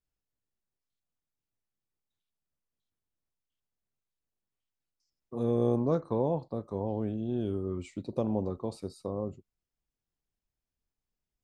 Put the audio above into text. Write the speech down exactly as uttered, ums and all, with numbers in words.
Euh, d'accord, d'accord, oui, euh, je suis totalement d'accord, c'est ça.